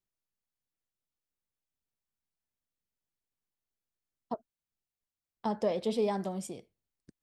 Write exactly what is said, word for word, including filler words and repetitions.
啊，对，这是一样东西。